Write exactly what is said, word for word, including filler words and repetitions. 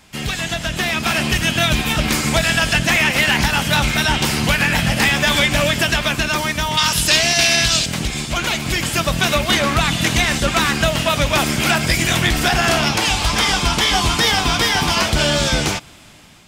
But I think it'll be better.